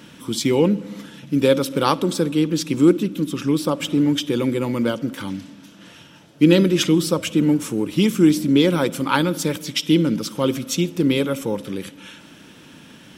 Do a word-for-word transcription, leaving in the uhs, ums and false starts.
Diskussion, in der das Beratungsergebnis gewürdigt und zur Schlussabstimmung Stellung genommen werden kann. Wir nehmen die Schlussabstimmung vor. Hierfür ist die Mehrheit von einundsechzig Stimmen, das qualifizierte Mehr, erforderlich.